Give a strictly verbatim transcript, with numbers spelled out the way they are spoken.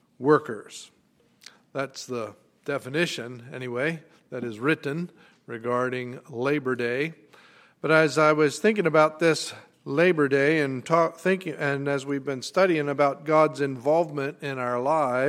workers. That's the definition, anyway, that is written regarding Labor Day. But as I was thinking about this Labor Day and talk, thinking, and as we've been studying about God's involvement in our lives,